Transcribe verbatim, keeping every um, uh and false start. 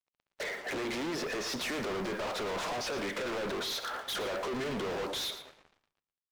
L'église est située dans le département français du Calvados, sur la commune de Rots.